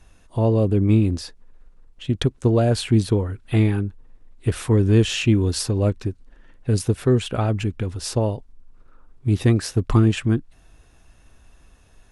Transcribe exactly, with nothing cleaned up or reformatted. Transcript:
all other means. She took the last resort, and, if for this she was selected, as the first object of assault, methinks the punishment